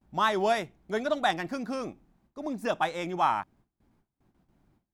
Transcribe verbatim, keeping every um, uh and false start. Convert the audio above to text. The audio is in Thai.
ไม่เว้ยเงินก็ต้องแบ่งกันครึ่งๆก็มึงเสือกไปเองดีกว่า